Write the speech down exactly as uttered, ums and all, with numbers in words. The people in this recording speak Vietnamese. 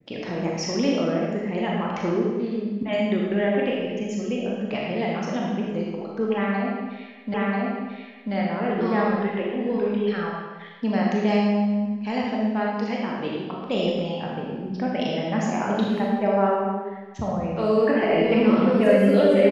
kiểu, thời đại số liệu rồi ấy, tôi thấy là mọi thứ Ừm. nên được đưa ra quyết định dựa trên số liệu ấy, tôi cảm thấy là nó sẽ là một cái gì đấy của tương lai ấy lai ấy. Nên là đó là lý do mà Ờ, tôi tính là đúng tôi rồi. đi học. Nhưng mà tôi đang khá là phân vân, tôi thấy ở Bỉ cũng đẹp nè, ở Bỉ có vẻ là nó sẽ ở trung tâm châu Âu, xong rồi có Ừ, thể đúng tranh rồi, thủ nó mà ở chơi giữa New giữa giữa